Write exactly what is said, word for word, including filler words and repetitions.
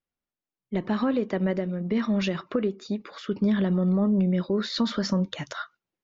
La parole est à Madame Bérengère Poletti, pour soutenir l'amendement numéro cent soixante-quatre.